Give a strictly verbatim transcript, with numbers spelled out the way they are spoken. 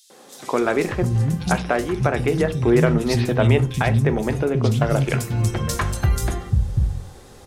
con la Virgen hasta allí para que ellas pudieran unirse también a este momento de consagración.